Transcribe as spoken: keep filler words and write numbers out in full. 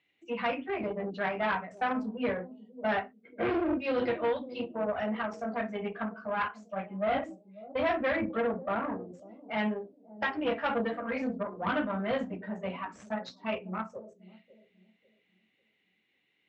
dehydrated and dried out. It sounds weird, but if you look at old people and how sometimes they become collapsed like this, they have very brittle bones. And that can be a couple different reasons, but one of them is because they have such tight muscles.